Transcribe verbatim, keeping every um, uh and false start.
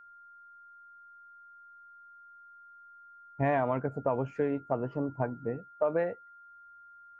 হ্যাঁ, আমার কাছে তো অবশ্যই সাজেশন থাকবে। তবে